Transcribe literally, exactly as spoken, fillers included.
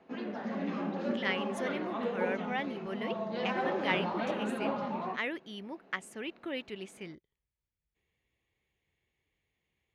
ক্লায়েণ্টজনে মোক ঘৰৰ পৰা নিবলৈ এখন গাড়ী পঠিয়াইছিল আৰু ই মোক আচৰিত কৰি তুলিছিল।